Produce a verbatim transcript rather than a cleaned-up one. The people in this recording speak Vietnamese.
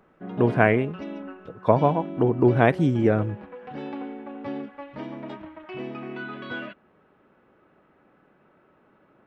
Đồ Thái có có đồ đồ Thái thì uh,